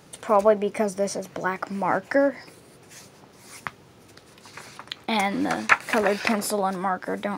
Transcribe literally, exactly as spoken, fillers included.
Probably because this is black marker. And the colored pencil and marker don't